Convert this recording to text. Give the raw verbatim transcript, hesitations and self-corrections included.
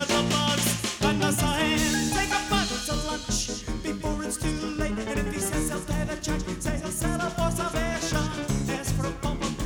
the bugs and the sign. Take a bite of lunch before it's too late. And if he says he'll pay the charge, say he'll settle for salvation.